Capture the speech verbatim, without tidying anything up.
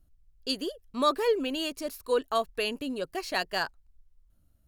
ఇది Mughal miniature school of painting యొక్క శాఖ.